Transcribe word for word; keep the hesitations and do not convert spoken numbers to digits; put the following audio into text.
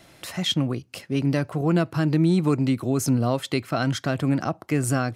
Fashion Week. Wegen der Corona-Pandemie wurden die großen Laufstegveranstaltungen abgesagt.